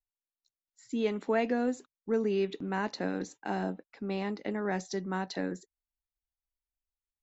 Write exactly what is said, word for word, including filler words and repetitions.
Cienfuegos relieved Matos of command and arrested Matos.